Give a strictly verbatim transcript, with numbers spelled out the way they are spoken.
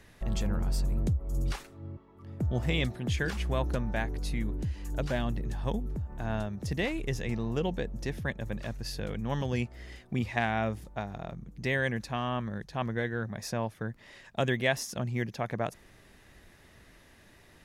and generosity. Well, hey, Imprint Church, welcome back to Abound in Hope. Um, today is a little bit different of an episode. Normally, we have uh, Darren or Tom or Tom McGregor or myself or other guests on here to talk about